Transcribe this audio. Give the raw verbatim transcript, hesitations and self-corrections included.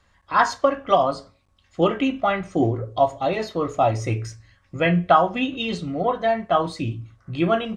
As per clause forty point four of I S four five six, when tau v is more than tau c given in